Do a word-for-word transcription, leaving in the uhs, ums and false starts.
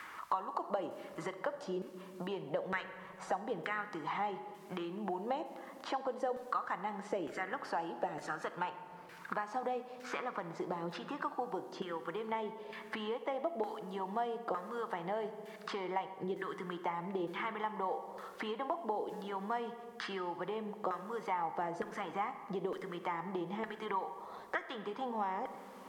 Có lúc cấp bảy, giật cấp chín, biển động mạnh, sóng biển cao từ hai đến bốn mét. Trong cơn dông có khả năng xảy ra lốc xoáy và gió giật mạnh. Và sau đây sẽ là phần dự báo chi tiết các khu vực chiều và đêm nay. Phía Tây Bắc Bộ nhiều mây, có mưa vài nơi, trời lạnh, nhiệt độ từ mười tám đến hai mươi lăm độ. Phía Đông Bắc Bộ nhiều mây, chiều và đêm có mưa rào và dông rải rác, nhiệt độ từ mười tám đến hai mươi tư độ. Các tỉnh từ Thanh Hóa